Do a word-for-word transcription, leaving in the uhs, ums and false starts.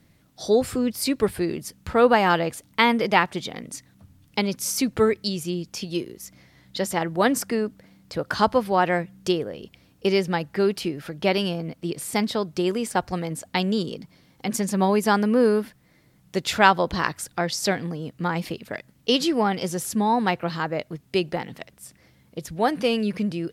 whole food superfoods, probiotics, and adaptogens. And it's super easy to use. Just add one scoop to a cup of water daily. It is my go-to for getting in the essential daily supplements I need. And since I'm always on the move, the travel packs are certainly my favorite. A G one is a small microhabit with big benefits. It's one thing you can do